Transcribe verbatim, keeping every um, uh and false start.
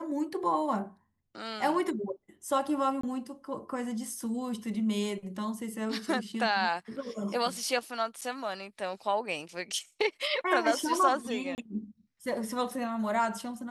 muito boa. É Hum, muito boa. Só que envolve muito co- coisa de susto, de medo. Então, não sei se é o, ti- o estilo que tá. você Eu gosta. assisti ao final de semana, então, com alguém, porque pra não É, assistir chama sozinha. alguém. Você, você falou que você é namorado, chama seu